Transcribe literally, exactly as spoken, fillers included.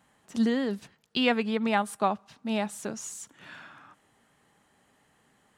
till liv, evig gemenskap med Jesus.